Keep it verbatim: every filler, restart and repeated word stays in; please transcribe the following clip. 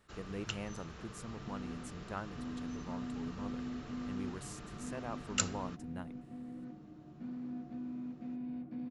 He had laid hands on a good sum of money and some diamonds which had belonged to her mother, and we were to set out for Milan tonight.